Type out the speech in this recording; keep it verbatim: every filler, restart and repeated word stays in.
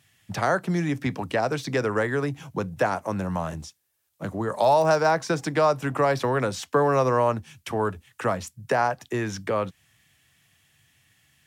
entire community of people gathers together regularly with that on their minds. Like we all have access to God through Christ, and we're going to spur one another on toward Christ. That is God.